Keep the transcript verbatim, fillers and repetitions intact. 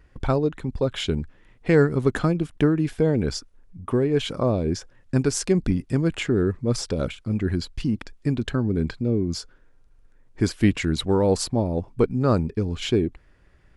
pallid complexion, hair of a kind of dirty fairness, grayish eyes, and a skimpy, immature mustache under his peaked, indeterminate nose. His features were all small, but none ill-shaped.